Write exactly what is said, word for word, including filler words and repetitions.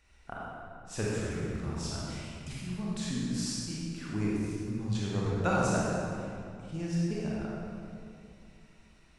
Uh, said Frederick Larsen, if you want to speak with Monsieur Robert Darzac, he is here.